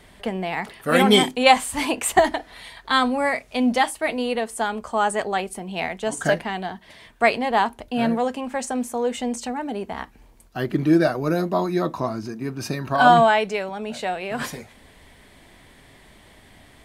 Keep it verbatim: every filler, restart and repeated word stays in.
in there. Very neat. Yes, thanks. um, we're in desperate need of some closet lights in here, just okay. to kind of brighten it up, and right. we're looking for some solutions to remedy that. I can do that. What about your closet? Do you have the same problem? Oh, I do. Let me show you. Let's see.